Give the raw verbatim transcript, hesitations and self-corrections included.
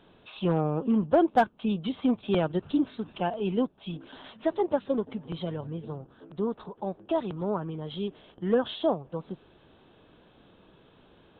Une bonne partie du cimetière de Kinsuka est lotie. Certaines personnes occupent déjà leur maison. D'autres ont carrément aménagé leur champ dans ce